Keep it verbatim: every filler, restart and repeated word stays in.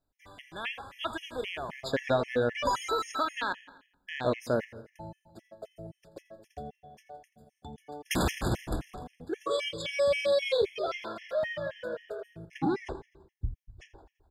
Now, watch the video. Check out there. Oh, sorry.